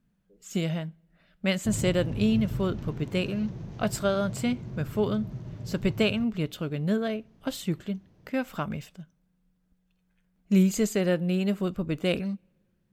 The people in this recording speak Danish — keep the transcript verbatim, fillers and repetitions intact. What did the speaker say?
siger han, mens han sætter den ene fod på pedalen og træder til med foden, så pedalen bliver trykket nedad, og cyklen kører frem efter. Lise sætter den ene fod på pedalen,